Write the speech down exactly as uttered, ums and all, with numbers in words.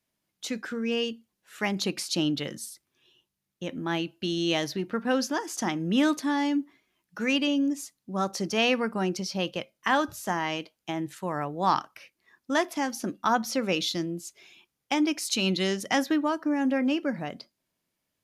to create French exchanges. It might be, as we proposed last time, mealtime, greetings. Well, today we're going to take it outside and for a walk. Let's have some observations and exchanges as we walk around our neighborhood.